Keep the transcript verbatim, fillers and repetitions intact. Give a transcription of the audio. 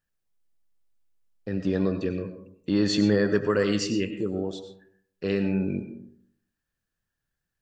Entiendo, entiendo. Y decime de por ahí si es que vos en